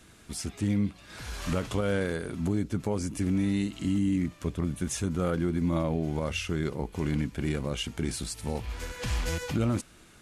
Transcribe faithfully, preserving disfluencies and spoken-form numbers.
sa tim. Dakle, budite pozitivni i potrudite se da ljudima u vašoj okolini prija vaše prisustvo. Da nam